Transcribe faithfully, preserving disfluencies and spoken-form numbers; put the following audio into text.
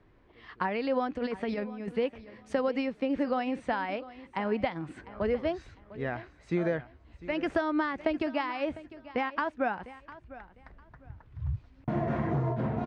I really want to listen to your music. So what do you think to go inside and we dance? What do you think? Yeah, see you there. Thank you so much. Thank you guys. They are House Bros.